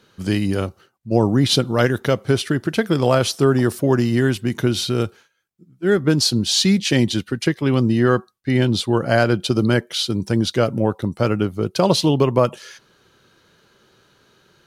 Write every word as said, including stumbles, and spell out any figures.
the uh, more recent Ryder Cup history, particularly the last thirty or forty years, because uh, there have been some sea changes, particularly when the Europeans were added to the mix and things got more competitive. Uh, tell us a little bit about